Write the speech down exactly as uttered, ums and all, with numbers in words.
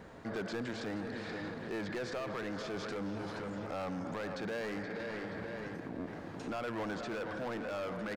That's interesting is guest operating system, um, right today, not everyone is to that point of making